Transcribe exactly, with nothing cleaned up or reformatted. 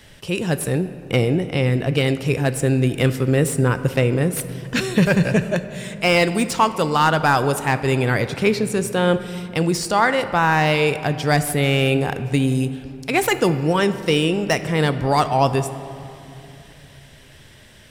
Kate Hudson in, and again, Kate Hudson, the infamous, not the famous. And we talked a lot about what's happening in our education system, and we started by addressing the, I guess like the one thing that kind of brought all this